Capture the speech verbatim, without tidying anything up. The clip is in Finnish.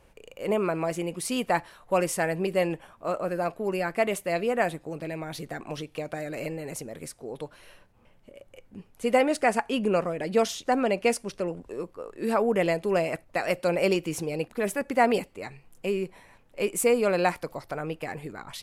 enemmän mä olisin niin kuin siitä huolissaan, että miten otetaan kuulijaa kädestä ja viedään se kuuntelemaan sitä musiikkia, jota ei ole ennen esimerkiksi kuultu. Sitä ei myöskään saa ignoroida. Jos tämmöinen keskustelu yhä uudelleen tulee, että, että on elitismiä, niin kyllä sitä pitää miettiä. Ei, ei, se ei ole lähtökohtana mikään hyvä asia.